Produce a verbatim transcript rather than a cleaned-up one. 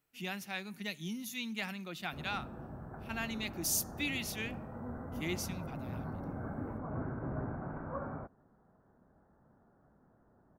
귀한 사역은 그냥 인수인계하는 것이 아니라 하나님의 그 스피릿을 계승받아야 합니다.